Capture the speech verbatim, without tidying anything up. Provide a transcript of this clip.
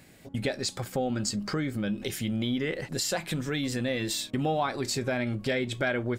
You get this performance improvement if you need it. The second reason is you're more likely to then engage better with